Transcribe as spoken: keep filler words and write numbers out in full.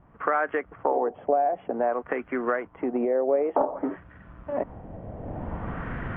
project forward slash, and that'll take you right to the airways.